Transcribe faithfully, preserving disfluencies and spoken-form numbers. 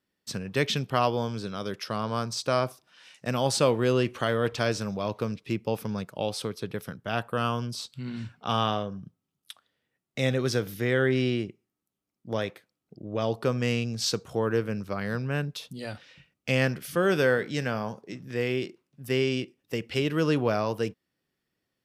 and addiction problems and other trauma and stuff. And also really prioritized and welcomed people from like all sorts of different backgrounds. Mm. Um, and it was a very like welcoming, supportive environment. Yeah. And further, you know, they, they, they paid really well. They